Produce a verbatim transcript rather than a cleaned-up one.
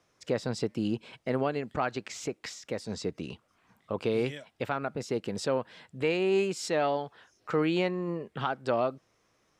Quezon City, and one in Project six, Quezon City. Okay, yeah. If I'm not mistaken. So they sell Korean hot dog,